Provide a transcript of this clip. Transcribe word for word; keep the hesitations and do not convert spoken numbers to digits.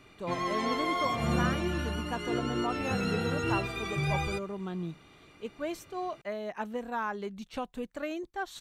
È un evento online dedicato alla memoria dell'Olocausto del popolo romani e questo eh, avverrà alle diciotto e trenta